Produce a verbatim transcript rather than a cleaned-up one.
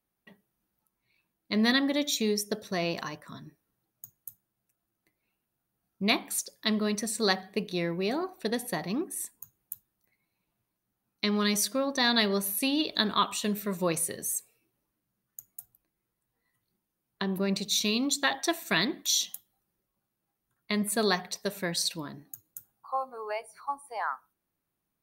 And then I'm going to choose the play icon. Next, I'm going to select the gear wheel for the settings. And when I scroll down, I will see an option for voices. I'm going to change that to French and select the first one. Chrome O S Français one.